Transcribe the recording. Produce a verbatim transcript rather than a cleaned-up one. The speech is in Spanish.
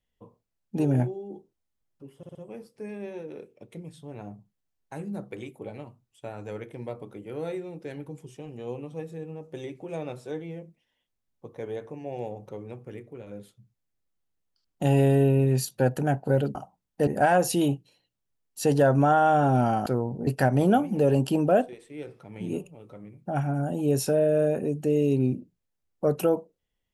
Dime. Tú, tú sabes de... ¿A qué me suena? Hay una película, ¿no? O sea, de Breaking Bad, porque yo ahí donde tenía mi confusión. Yo no sabía si era una película o una serie, porque había como que había una película de eso. Eh, espérate, me acuerdo. Eh, ah, sí. Se llama tu- El ¿El Camino de camino? Breaking Bad. Sí, sí, el camino, Y, el camino. ajá, y esa es del otro.